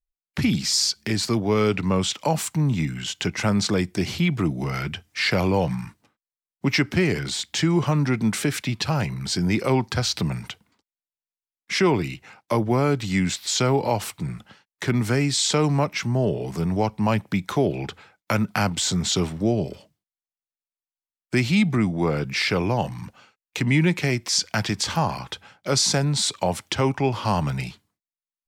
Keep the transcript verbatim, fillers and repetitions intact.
Peace is the word most often used to translate the Hebrew word shalom, which appears two hundred fifty times in the Old Testament. Surely, a word used so often conveys so much more than what might be called an absence of war. The Hebrew word shalom communicates at its heart a sense of total harmony.